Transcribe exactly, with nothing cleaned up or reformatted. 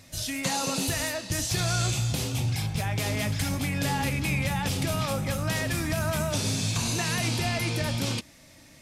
幸せでしょ輝く未来に憧れるよ泣いていた時